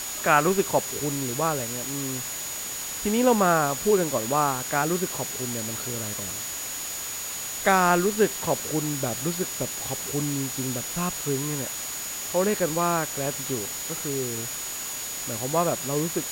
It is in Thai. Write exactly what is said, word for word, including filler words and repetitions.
การรู้สึกขอบคุณหรือว่าอะไรเงี้ยทีนี้เรามาพูดกันก่อนว่าการรู้สึกขอบคุณเนี่ยมันคืออะไรก่อนการรู้สึกขอบคุณแบบรู้สึกแบบขอบคุณจริงๆแบบซาบซึ้งเนี่ยเขาเรียกกันว่า gratitude ก็คือหมายความว่าแบบเรารู้สึก